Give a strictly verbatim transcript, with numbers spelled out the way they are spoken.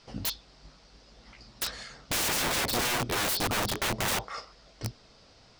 This is going to open up